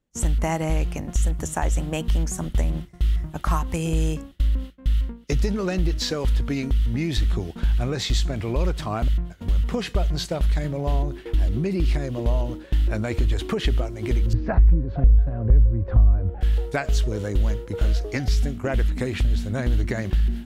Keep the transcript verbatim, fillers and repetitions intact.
synthetic and synthesizing, making something, a copy. It didn't lend itself to being musical unless you spent a lot of time. When push-button stuff came along and MIDI came along and they could just push a button and get exactly the same sound every time, that's where they went, because instant gratification is the name of the game.